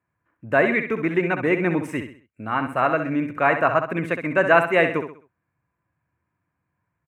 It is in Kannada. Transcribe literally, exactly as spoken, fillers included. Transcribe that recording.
ದಯವಿಟ್ಟು ಬಿಲ್ಲಿಂಗ್ನ ಬೇಗನೆ ಮುಗಿಸಿ. ನಾನು ಸಾಲಲ್ಲಿ ನಿಂತು ಕಾಯ್ತಾ ಹತ್ತು ನಿಮಿಷಕ್ಕಿಂತ ಜಾಸ್ತಿ ಆಯಿತು.